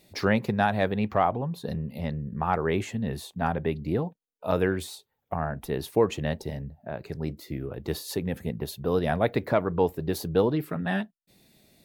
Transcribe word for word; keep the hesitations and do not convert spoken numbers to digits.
drink and not have any problems, and, and moderation is not a big deal. Others aren't as fortunate and uh, can lead to a dis- significant disability. I'd like to cover both the disability from that